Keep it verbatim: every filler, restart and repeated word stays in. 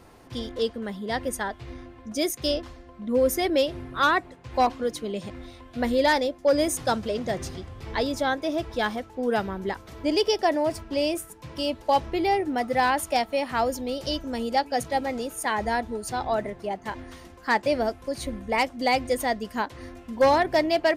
कि एक महिला के साथ, जिसके ढोसे में आठ कॉकरोच मिले हैं। महिला ने पुलिस कंप्लेंट दर्ज की। आइए जानते हैं क्या है पूरा मामला। दिल्ली के कनॉट प्लेस के पॉपुलर मद्रास कैफे हाउस में एक महिला कस्टमर ने सादा डोसा ऑर्डर किया था। खाते वक्त कुछ ब्लैक ब्लैक जैसा दिखा। गौर करने पर